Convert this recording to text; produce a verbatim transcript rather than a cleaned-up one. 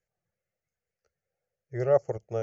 игра фортнайт